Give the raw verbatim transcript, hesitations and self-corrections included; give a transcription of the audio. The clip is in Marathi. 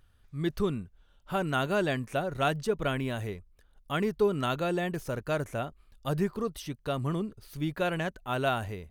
मिथुन हा नागालँडचा राज्य प्राणी आहे आणि तो नागालँड सरकारचा अधिकृत शिक्का म्हणून स्वीकारण्यात आला आहे.